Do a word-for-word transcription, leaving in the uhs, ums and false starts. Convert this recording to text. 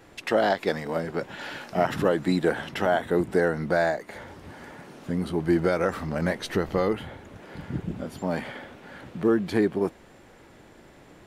track anyway, but after I beat a track out there and back, things will be better for my next trip out. That's my bird table